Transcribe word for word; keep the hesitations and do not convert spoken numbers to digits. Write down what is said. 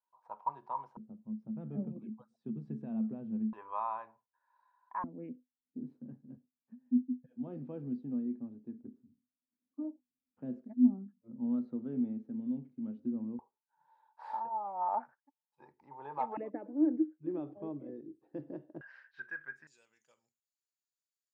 Ça prend du temps, mais ça Ça prend ça fait un peu peur des fois, surtout si c'est à la plage avec les vagues. Ah oui. Moi, une fois, je me suis noyé quand j'étais petit. Oh! Presque. Vraiment? On m'a sauvé, mais c'est mon oncle qui m'a jeté dans l'eau. Ah! Il voulait m'apprendre. Il voulait t'apprendre? Il voulait m'apprendre, mais j'étais petit, j'avais comme